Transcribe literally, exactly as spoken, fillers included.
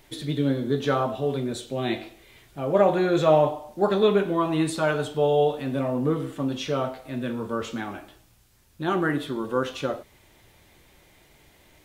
to be doing a good job holding this blank. Uh, what I'll do is I'll work a little bit more on the inside of this bowl, and then I'll remove it from the chuck and then reverse mount it. Now I'm ready to reverse chuck.